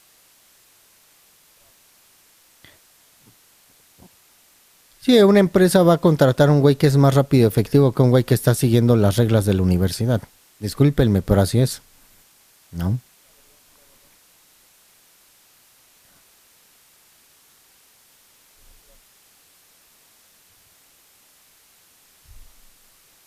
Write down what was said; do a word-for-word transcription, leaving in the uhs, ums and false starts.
Sí, una empresa va a contratar a un güey que es más rápido y efectivo que un güey que está siguiendo las reglas de la universidad. Discúlpenme, pero así es. ¿No?